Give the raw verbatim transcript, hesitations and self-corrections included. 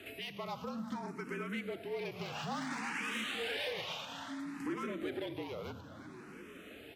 Y para pronto, Pepe Domingo, tú eres... Muy pronto, muy pronto ya, ¿eh?